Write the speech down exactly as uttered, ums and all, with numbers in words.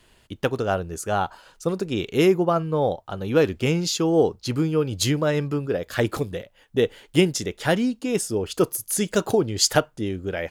行ったことがあるんですが、その時英語版のあのいわゆる原書を自分用にじゅうまんえんぶんぐらい買い込んで、で現地でキャリーケースを一つ追加購入したっていうぐらい